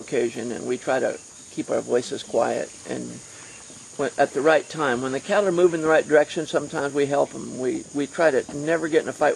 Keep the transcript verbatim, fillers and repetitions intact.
occasion, and we try to keep our voices quiet. And when, at the right time, when the cattle are moving in the right direction, sometimes we help them. We we try to never get in a fight